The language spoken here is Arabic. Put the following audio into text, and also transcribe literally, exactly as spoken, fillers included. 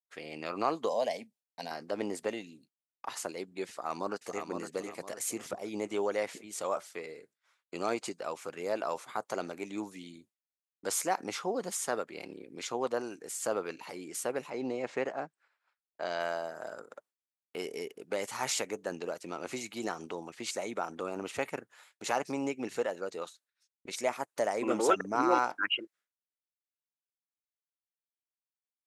فيعني رونالدو آه لعيب، أنا ده بالنسبة لي ال أحسن لعيب جه ف على مر التاريخ بالنسبة لي كتأثير في أي نادي هو لعب فيه، سواء في يونايتد أو في الريال أو في حتى لمّا جه اليوفي. بس لأ، مش هو ده السبب، يعني مش هو ده ال السبب الحقيقي، السبب الحقيقي إن هي فرقة آآ آآ بقت هشة جدًا دلوقتي، ما ما فيش جيل عندهم، ما فيش لعيبة عندهم، يعني أنا مش فاكر، مش عارف مين نجم الفرقة دلوقتي أصلًا، مش لاقي حتى لعيبة ما باقول لك هي مسمّعة. عشان